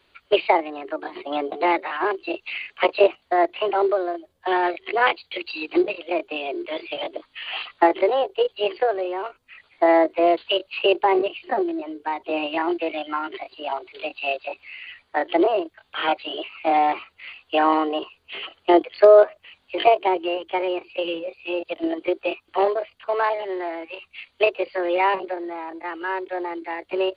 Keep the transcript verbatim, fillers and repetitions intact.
一三年多吧，三年的那当时，而且呃，听到不了，呃，那就记得没来的，都是个的，呃，这里得接受了呀，呃，这第七班的三年吧的，养的来忙才是养的来解决，呃，这里爬起，呃，养的，养的说，现在感觉感觉是是这么对的，我们从那人了，没得说养的呢，那忙的呢，这里。